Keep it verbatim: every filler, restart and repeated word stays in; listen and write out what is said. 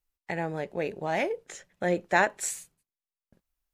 And I'm like, wait, what? Like, that's